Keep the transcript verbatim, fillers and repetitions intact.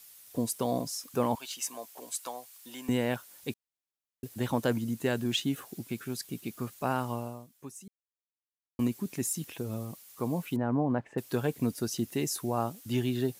constance, dans l'enrichissement constant, linéaire, et des rentabilités à deux chiffres ou quelque chose qui est quelque part euh, possible. On écoute les cycles, euh, comment finalement on accepterait que notre société soit dirigée